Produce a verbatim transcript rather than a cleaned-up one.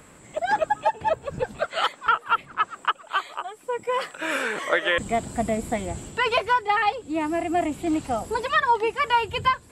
Oke. Okay. Kedai saya. Pergi kedai? Iya, mari mari sini kau. Macam mana hobi kedai kita?